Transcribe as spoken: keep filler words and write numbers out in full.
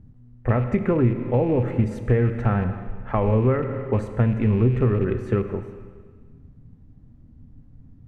Practically all of his spare time, however, was spent in literary circles.